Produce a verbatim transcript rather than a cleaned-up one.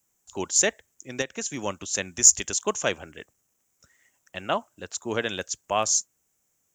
code set. In that case, we want to send this status code five hundred. And now let's go ahead and let's pass